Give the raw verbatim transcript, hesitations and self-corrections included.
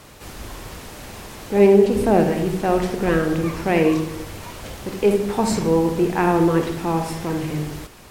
Going a little further, he fell to the ground and prayed that if possible the hour might pass from him.